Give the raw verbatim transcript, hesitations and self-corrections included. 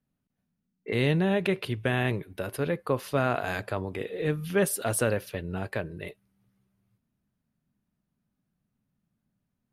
އޭނާގެ ކިބައިން ދަތުރެއް ކޮށްފައި އައިކަމުގެ އެއްވެސް އަސަރެއް ފެންނާކަށް ނެތް